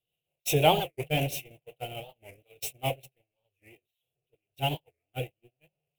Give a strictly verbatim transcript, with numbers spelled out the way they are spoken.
serà una potència impotent a la ment de les noves tecnologies, utilitzant el binari lliure